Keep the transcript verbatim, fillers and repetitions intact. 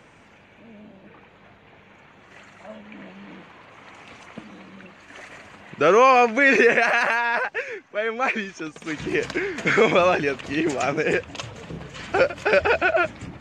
Здорово были! Поймали сейчас, суки! Малолетки Иваны.